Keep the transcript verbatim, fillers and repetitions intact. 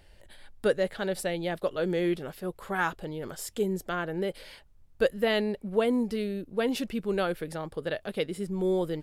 but they're kind of saying, yeah, I've got low mood and I feel crap and, you know, my skin's bad and this. But then when do when should people know, for example, that, okay, this is more than